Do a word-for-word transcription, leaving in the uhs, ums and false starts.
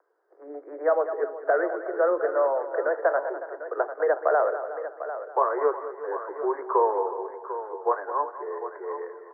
Y, y digamos, eh, tal vez diciendo algo que no, que no es tan así, por las meras palabras. Bueno, ellos, eh, su público supone, ¿no?, que, que